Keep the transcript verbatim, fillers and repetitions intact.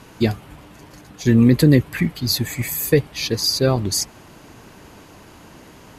Bien, je ne m'étonnais plus qu'il se fût fait chasseur de